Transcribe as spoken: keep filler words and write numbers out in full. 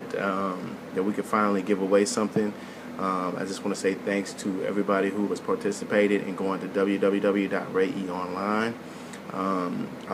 um, that we could finally give away something. Um, I just want to say thanks to everybody who has participated in going to w w w dot ray e online. Um,